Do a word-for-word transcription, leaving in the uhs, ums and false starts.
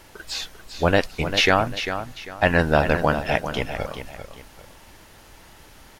one at Incheon and another one at Gimpo.